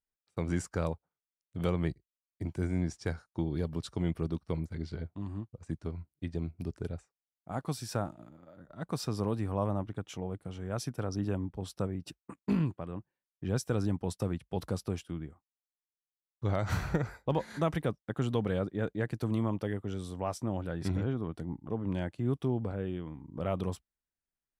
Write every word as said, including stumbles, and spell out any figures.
som získal veľmi intenzívny vzťah ku jablčkovým produktom, takže uh-huh. asi to idem doteraz. A ako si sa, ako sa zrodí v hlave napríklad človeka, že ja si teraz idem postaviť, pardon, že ja si teraz idem postaviť podcastové štúdio. Aha. Lebo napríklad, akože dobre, ja, ja, ja keď to vnímam tak akože z vlastného hľadiska, mm-hmm. že dobre, tak robím nejaký YouTube, hej, rád roz,